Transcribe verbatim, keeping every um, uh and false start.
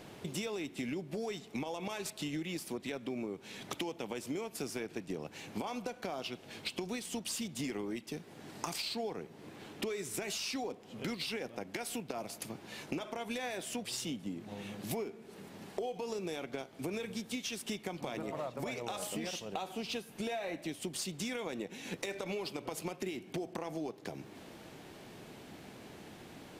Делаете, любой маломальский юрист, вот я думаю, кто-то возьмется за это дело, вам докажет, что вы субсидируете офшоры. То есть за счет бюджета государства, направляя субсидии в облэнерго, в энергетические компании, вы осу осуществляете субсидирование, это можно посмотреть по проводкам.